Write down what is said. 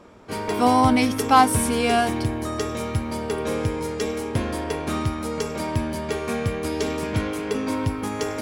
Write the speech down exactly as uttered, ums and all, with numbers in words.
wo nichts passiert.